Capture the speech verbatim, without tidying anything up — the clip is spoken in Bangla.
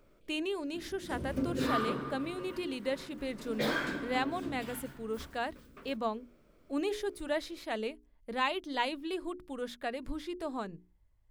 তিনি ঊনিশশো সাতাত্তর সালে কমিউনিটি লিডারশিপের জন্য র‍্যামন ম্যাগ্যাসে পুরস্কার এবং ঊনিশশো চুরাশি সালে রাইট লাইভলিহুড পুরস্কারে ভূষিত হন।